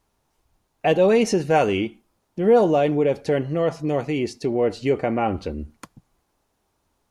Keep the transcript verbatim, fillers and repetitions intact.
At Oasis Valley, the rail line would have turned north-northeast towards Yucca Mountain.